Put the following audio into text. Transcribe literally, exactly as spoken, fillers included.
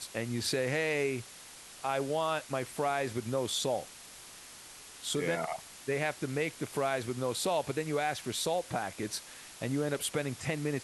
and you say, hey, I want my fries with no salt. So yeah. then they have to make the fries with no salt, but then you ask for salt packets, and you end up spending ten minutes